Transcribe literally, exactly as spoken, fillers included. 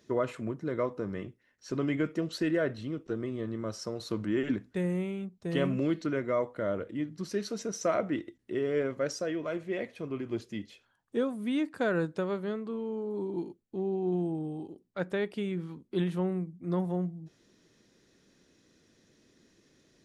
que eu acho muito legal também. Se eu não me engano, tem um seriadinho também em animação sobre ele, Tem, que é tem. muito legal, cara. E não sei se você sabe, é, vai sair o live action do Lilo e Stitch. Eu vi, cara, tava vendo o até que eles vão não vão